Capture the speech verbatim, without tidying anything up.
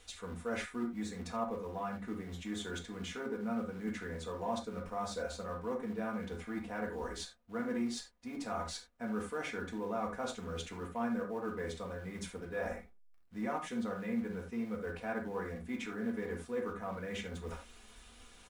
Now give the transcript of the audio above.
from fresh fruit using top-of-the-line Kuvings juicers to ensure that none of the nutrients are lost in the process and are broken down into three categories: remedies, detox, and refresher, to allow customers to refine their order based on their needs for the day. The options are named in the theme of their category and feature innovative flavor combinations with